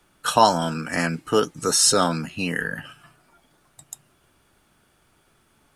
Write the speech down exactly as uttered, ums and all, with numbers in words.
column and put the sum here.